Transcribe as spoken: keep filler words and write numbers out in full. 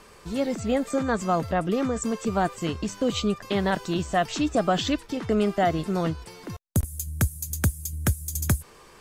Еры Свенсон назвал проблемы с мотивацией. Источник эн ар кей. Сообщить об ошибке. Комментарий ноль.